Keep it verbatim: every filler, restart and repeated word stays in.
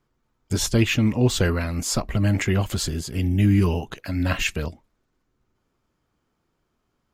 The station also ran supplementary offices in New York and Nashville.